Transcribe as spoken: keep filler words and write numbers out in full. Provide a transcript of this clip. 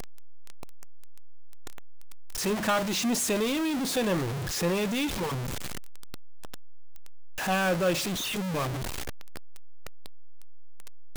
Senin kardeşiniz seneye mi bu sene mi? Seneye değil mi? He da işte iki yıl var.